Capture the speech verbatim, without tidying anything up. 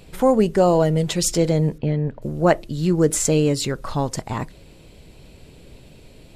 Before we go, I'm interested in, in what you would say is your call to action.